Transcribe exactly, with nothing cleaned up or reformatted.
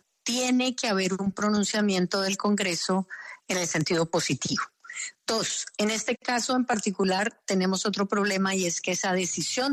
tiene que haber un pronunciamiento del Congreso en el sentido positivo. Dos, en este caso en particular tenemos otro problema y es que esa decisión